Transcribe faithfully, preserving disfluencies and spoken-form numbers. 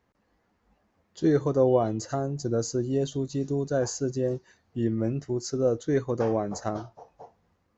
最后的晚餐指的是耶稣基督在世间与门徒吃的最后的晚餐。